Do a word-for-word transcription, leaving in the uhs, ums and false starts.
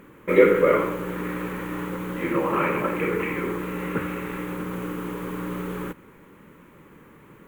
Get well. You know, and I know I give it to you.